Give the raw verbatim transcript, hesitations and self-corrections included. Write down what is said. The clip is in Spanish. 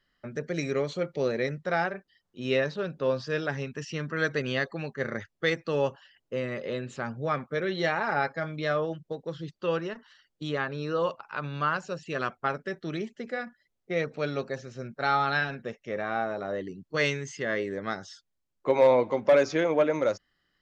bastante peligroso el poder entrar y eso, entonces la gente siempre le tenía como que respeto eh, en San Juan, pero ya ha cambiado un poco su historia y han ido a- más hacia la parte turística que pues lo que se centraban antes, que era la delincuencia y demás. Como comparación igual en Brasil.